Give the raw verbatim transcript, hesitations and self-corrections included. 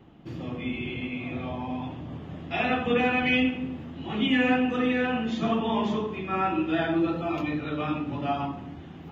মহিয়ান করিয়ান সর্বশক্তিমান দয়ালু দাতা মেহেরবান খোদা